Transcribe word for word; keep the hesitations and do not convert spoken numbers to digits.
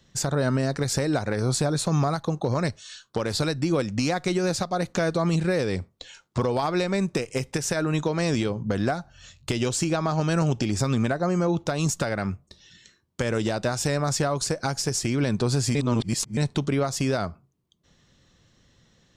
desarrollar a medida de crecer. Las redes sociales son malas con cojones. Por eso les digo, el día que yo desaparezca de todas mis redes, probablemente este sea el único medio, ¿verdad?, que yo siga más o menos utilizando. Y mira que a mí me gusta Instagram, pero ya te hace demasiado accesible. Entonces, si no tienes tu privacidad,